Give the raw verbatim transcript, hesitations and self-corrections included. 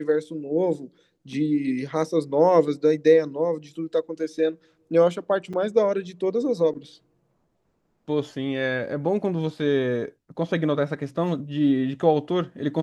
universo novo, de raças novas, da ideia nova, de tudo que tá acontecendo. Eu acho a parte mais da hora de todas as obras. Pô, sim, é, é bom quando você consegue notar essa questão de, de que o autor, ele